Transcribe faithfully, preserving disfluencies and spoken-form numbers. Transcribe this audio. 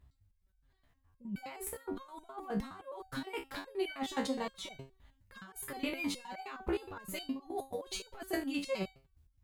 ગેસના ભાવમાં વધારો ખરેખર નિરાશાજનક છે, ખાસ કરીને જ્યારે આપણી પાસે બહુ ઓછી પસંદગી છે.